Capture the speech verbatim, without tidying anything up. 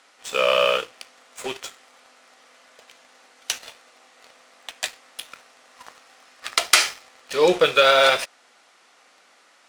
uh, foot. To open the